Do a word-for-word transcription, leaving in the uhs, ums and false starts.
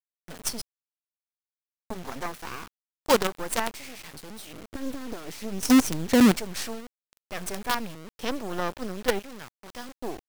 气动管道法，获得国家知识产权局颁发的实用新型专利证书。两件发明填补了不能对用脑负担户